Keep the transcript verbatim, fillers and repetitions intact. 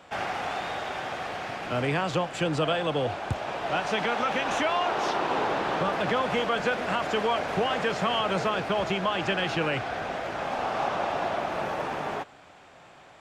And he has options available. That's a good-looking shot! But the goalkeeper didn't have to work quite as hard as I thought he might initially.